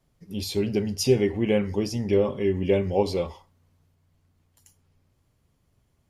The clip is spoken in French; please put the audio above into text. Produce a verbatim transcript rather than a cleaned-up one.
Il se lie d'amitié avec Wilhelm Griesinger et Wilhelm Roser.